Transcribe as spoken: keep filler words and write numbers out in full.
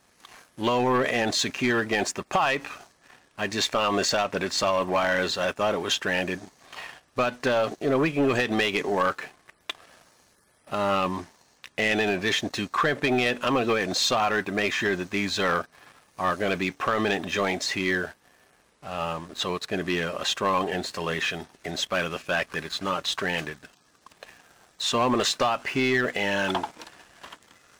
lower and secure against the pipe. I just found this out that it's solid wires. I thought it was stranded. But, uh, you know, we can go ahead and make it work. Um, and in addition to crimping it, I'm going to go ahead and solder it to make sure that these are, are going to be permanent joints here. Um, so it's going to be a, a strong installation in spite of the fact that it's not stranded. So I'm going to stop here and